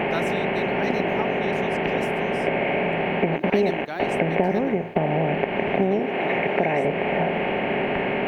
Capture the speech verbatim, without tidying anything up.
dass sie den einen Herrn Jesus Christus in einem Geist bekennen.